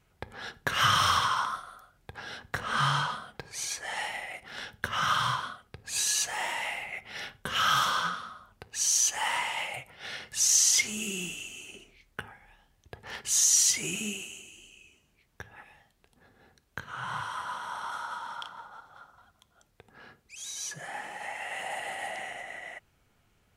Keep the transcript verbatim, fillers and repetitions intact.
Can't, can't say, can't say, can't say, secret, secret, can't say.